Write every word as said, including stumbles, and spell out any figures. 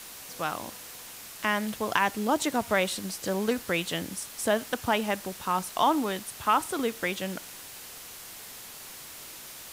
as well. And we'll add logic operations to the loop regions so that the playhead will pass onwards past the loop region